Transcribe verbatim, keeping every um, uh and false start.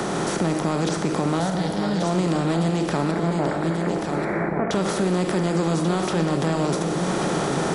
Taj klavirski komad, oni namenjeni kamerama, čak su i neka njegova značajna dela